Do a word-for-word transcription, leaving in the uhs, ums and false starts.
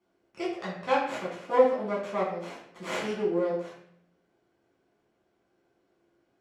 Kit and Kat set forth on their travels to see the world.